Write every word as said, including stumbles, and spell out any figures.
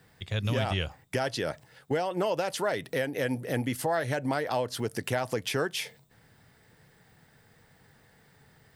I had no yeah, idea. Gotcha. Well, no, that's right. And and and before I had my outs with the Catholic Church,